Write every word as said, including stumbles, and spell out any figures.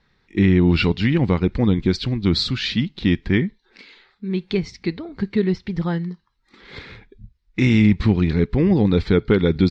Et aujourd'hui, on va répondre à une question de Sushi qui était... Mais qu'est-ce que donc que le speedrun ? Et pour y répondre, on a fait appel à deux